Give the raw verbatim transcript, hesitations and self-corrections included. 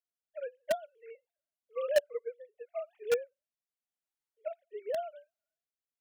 trent'anni non è propriamente facile da spiegare.